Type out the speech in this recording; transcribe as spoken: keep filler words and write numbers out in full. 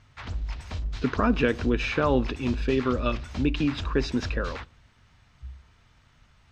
The project was shelved in favor of Mickey's Christmas Carol.